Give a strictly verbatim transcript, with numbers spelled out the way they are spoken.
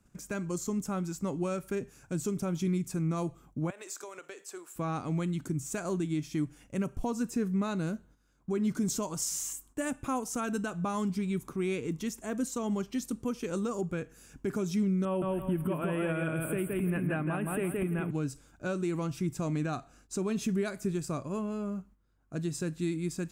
extent, but sometimes it's not worth it, and sometimes you need to know when it's going a bit too far and when you can settle the issue in a positive manner, when you can sort of step outside of that boundary you've created just ever so much, just to push it a little bit, because you know you've got, you've got a, a, a safety net there. My safety net was, earlier on she told me that, so when she reacted just like, oh, I just said, you, you said